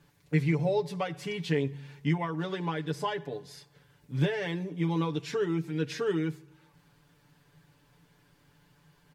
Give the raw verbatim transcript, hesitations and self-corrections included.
If you hold to my teaching, you are really my disciples. Then you will know the truth, and the truth